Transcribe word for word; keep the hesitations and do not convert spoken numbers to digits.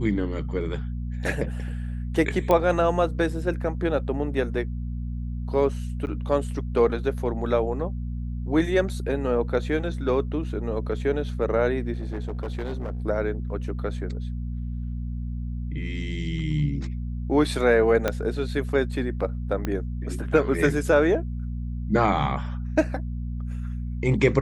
Uy, no me acuerdo. ¿Qué equipo ha ganado más veces el campeonato mundial de constru- constructores de Fórmula Uno? Williams en nueve ocasiones, Lotus en nueve ocasiones, Ferrari dieciséis ocasiones, McLaren ocho ocasiones. Y Uy, re buenas. Eso sí fue chiripa también. sí, ¿Usted, usted también. sí sabía? No. ¿En qué